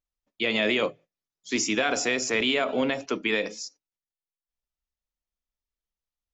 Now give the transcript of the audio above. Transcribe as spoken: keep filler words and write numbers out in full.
Y añadió: "Suicidarse sería una estupidez".